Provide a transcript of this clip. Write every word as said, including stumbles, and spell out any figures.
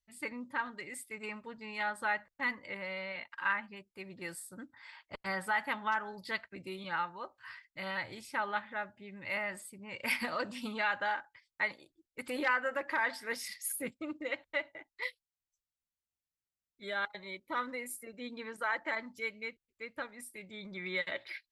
Senin tam da istediğin bu dünya zaten e, ahirette biliyorsun. E, zaten var olacak bir dünya bu. E, İnşallah Rabbim e, seni o dünyada, hani dünyada da karşılaşır seninle. Yani tam da istediğin gibi zaten cennette tam istediğin gibi yer.